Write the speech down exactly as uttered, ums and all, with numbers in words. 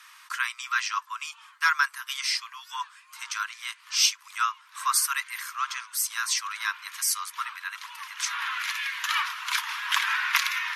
اوکراینی و ژاپنی در منطقه شلوغ و تجاری شیبویا خواستار اخراج روسیه از شورای امنیت سازمان ملل متحد شدند.